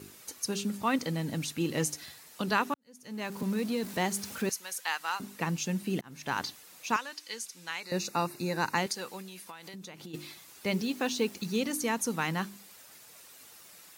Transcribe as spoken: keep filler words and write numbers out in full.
zwischen FreundInnen im Spiel ist. Und davon ist in der Komödie Best Christmas Ever ganz schön viel am Start. Charlotte ist neidisch auf ihre alte Uni-Freundin Jackie, denn die verschickt jedes Jahr zu Weihnachten